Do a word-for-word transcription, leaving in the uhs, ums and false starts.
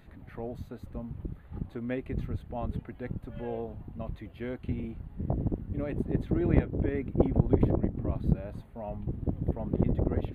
control system to make its response predictable, not too jerky. You know, it's it's really a big evolutionary process from from the integration